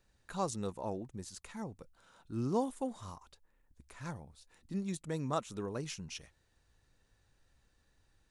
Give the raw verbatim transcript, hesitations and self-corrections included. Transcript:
cousin of old Missus Carroll, but lawful heart, the Carrolls didn't used to make much of the relationship.